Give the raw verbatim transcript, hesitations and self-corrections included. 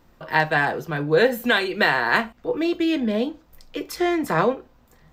ever. It was my worst nightmare. But me being me, it turns out